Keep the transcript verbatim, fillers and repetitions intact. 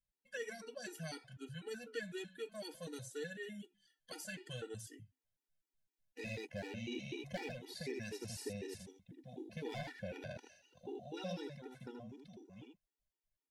pegado mais rápido, viu? Mas eu perdoei porque eu tava fã da série e passei pano, assim. É, cara, e, cara, eu não sei dessa série, assim, tipo, o que eu acho, cara, ou ela é um final muito ruim,